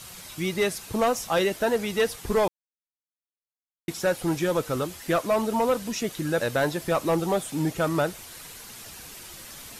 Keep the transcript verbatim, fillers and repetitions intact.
V D S Plus, ayrıca V D S Pro. Piksel sunucuya bakalım. Fiyatlandırmalar bu şekilde. E, bence fiyatlandırma mükemmel.